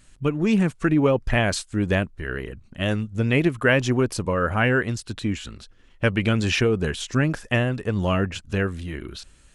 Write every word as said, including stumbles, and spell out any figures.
But we have pretty well passed through that period, and the native graduates of our higher institutions have begun to show their strength and enlarge their views.